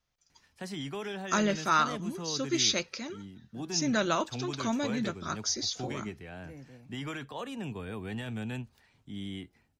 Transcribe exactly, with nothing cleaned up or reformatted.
Alle Farben sowie Schecken sind erlaubt und kommen in der Praxis vor.